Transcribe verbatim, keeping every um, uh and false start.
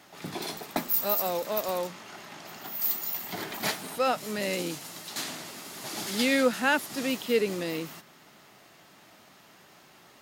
Uh-oh, uh-oh. Fuck me. You have to be kidding me.